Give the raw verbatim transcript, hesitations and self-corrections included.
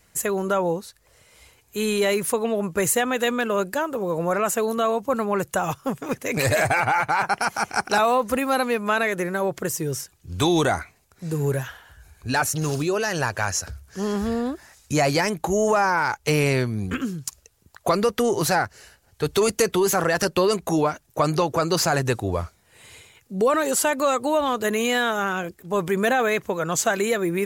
segunda voz. Y ahí fue como empecé a meterme en lo del canto, porque como era la segunda voz, pues no molestaba. La voz prima era mi hermana, que tenía una voz preciosa. Dura. Dura. Las Nubiolas en la casa. Uh-huh. Y allá en Cuba, eh, ¿cuándo tú, o sea, tú estuviste, tú desarrollaste todo en Cuba? ¿Cuándo, ¿cuándo sales de Cuba? Bueno, yo salgo de Cuba cuando tenía, por primera vez, porque no salía a vivir